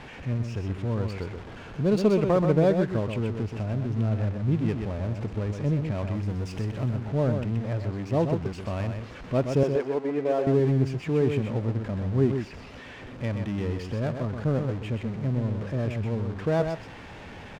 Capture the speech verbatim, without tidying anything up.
and city forestry. The Minnesota Department of Agriculture at this time does not have immediate plans to place any counties in the state under quarantine as a result of this fine, but says it will be evaluating the situation over the coming weeks. M D A staff are currently checking emerald ash borer traps